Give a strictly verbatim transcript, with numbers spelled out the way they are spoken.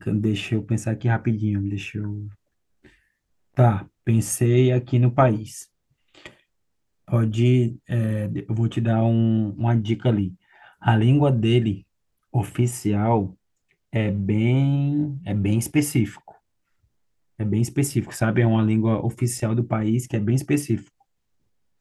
Deixa eu pensar aqui rapidinho. Deixa eu. Tá, pensei aqui no país. Pode, é, eu vou te dar um- uma dica ali. A língua dele oficial é bem, é bem específico. É bem específico, sabe? É uma língua oficial do país que é bem específico.